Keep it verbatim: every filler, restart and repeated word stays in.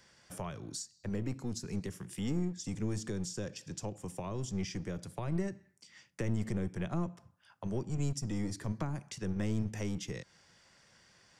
files. It may be called something different for you, so you can always go and search at the top for files and you should be able to find it. Then you can open it up, and what you need to do is come back to the main page here.